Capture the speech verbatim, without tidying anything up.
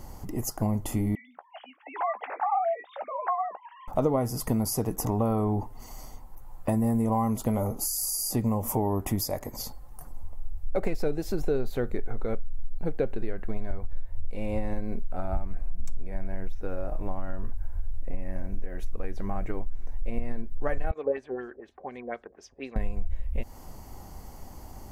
it's going to, otherwise it's going to set it to low, and then the alarm's going to signal for two seconds. Okay, so this is the circuit hook up, hooked up to the Arduino, and um, again, there's the alarm, and there's the laser module, and right now the laser is pointing up at the ceiling. And